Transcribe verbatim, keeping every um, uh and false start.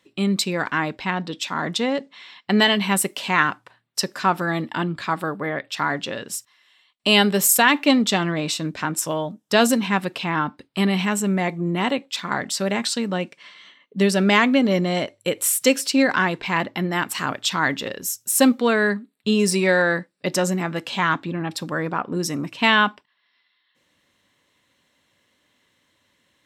into your iPad to charge it. And then it has a cap to cover and uncover where it charges. And the second generation pencil doesn't have a cap, and it has a magnetic charge. So it actually like, there's a magnet in it, it sticks to your iPad, and that's how it charges. Simpler, easier, it doesn't have the cap. You don't have to worry about losing the cap.